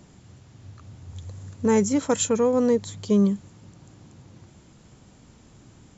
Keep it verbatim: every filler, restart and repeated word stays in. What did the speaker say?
найди фаршированные цукини